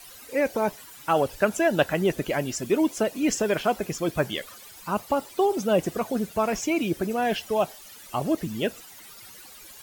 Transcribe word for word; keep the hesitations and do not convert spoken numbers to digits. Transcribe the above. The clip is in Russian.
это... А вот в конце, наконец-таки, они соберутся и совершат таки свой побег. А потом, знаете, проходит пара серий и понимаешь, что... А вот и нет.